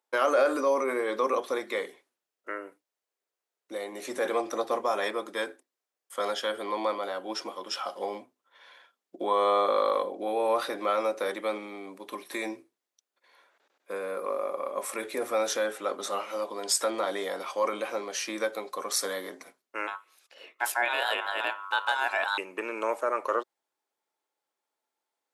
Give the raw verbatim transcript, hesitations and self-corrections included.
على الاقل دوري دوري الابطال الجاي، مم. لان في تقريبا تلات اربع لعيبه جداد، فانا شايف ان هم ما لعبوش ما خدوش حقهم. و... وهو واخد معانا تقريبا بطولتين آه، افريقيا، فانا شايف لا بصراحه احنا كنا نستنى عليه، يعني حوار اللي احنا نمشيه ده كان قرار سريع جدا. مم. بين ان هو فعلا قرار